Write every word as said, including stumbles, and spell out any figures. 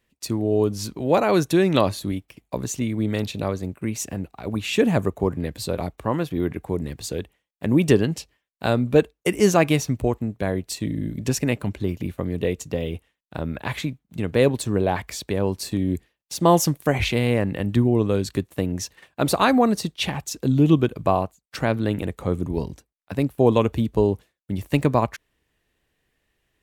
towards what I was doing last week. Obviously, we mentioned I was in Greece, and we should have recorded an episode. I promised we would record an episode, and we didn't. Um, but it is, I guess, important, Barry, to disconnect completely from your day-to-day. Um, actually, you know, be able to relax, be able to smell some fresh air, and, and do all of those good things. Um, so I wanted to chat a little bit about traveling in a COVID world. I think for a lot of people, when you think about